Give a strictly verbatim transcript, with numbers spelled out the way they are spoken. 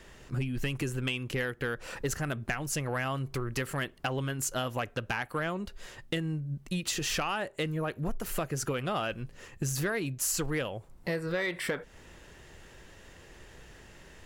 who you think is the main character, is kind of bouncing around through different elements of like the background in each shot, and you're like, what the fuck is going on? It's very surreal. It's very trip.